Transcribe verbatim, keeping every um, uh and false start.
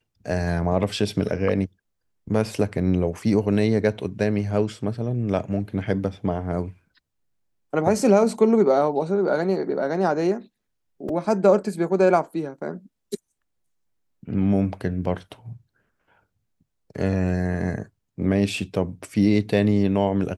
آه معرفش اسم الأغاني. بس لكن لو في أغنية جت قدامي هاوس مثلا، لا ممكن أحب أسمعها أوي. انا بحس الهاوس كله بيبقى هو اصلا بيبقى اغاني بيبقى اغاني عاديه، وحد ارتست بياخدها يلعب فيها، فاهم؟ ممكن برضو. آه ماشي. طب في ايه تاني نوع من